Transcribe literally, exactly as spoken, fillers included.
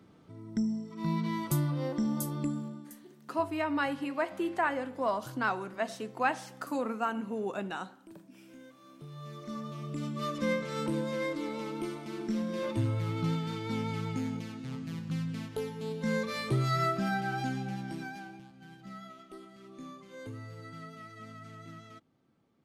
Cofia mae hi wedi dau o'r gloch nawr, felly gwell cwrdd â nhw yna.